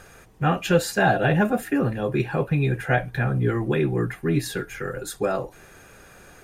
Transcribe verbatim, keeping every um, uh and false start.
Not just that, I have a feeling I'll be helping you track down your wayward researcher as well.